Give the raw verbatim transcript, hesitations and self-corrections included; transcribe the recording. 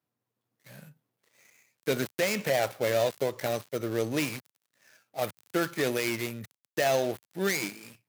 Yeah. So the same pathway also accounts for the release of circulating cell-free